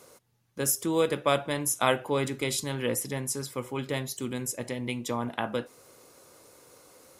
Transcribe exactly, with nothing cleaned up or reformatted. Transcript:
The Stewart Apartments are co-educational residences for full-time students attending John Abbott.